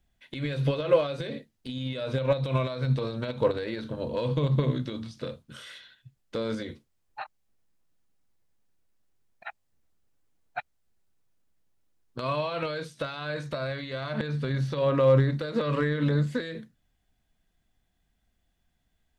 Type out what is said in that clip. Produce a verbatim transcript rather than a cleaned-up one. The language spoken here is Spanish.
Y mi esposa lo hace y hace rato no lo hace, entonces me acordé y es como, oh, ¿dónde está? Entonces sí. No, no está, está de viaje, estoy solo ahorita, es horrible, sí.